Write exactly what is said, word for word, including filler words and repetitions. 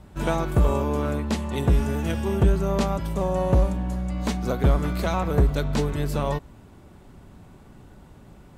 Łatwo, i nigdy nie pójdzie za łatwo. Zagramy kawę i tak płynie całą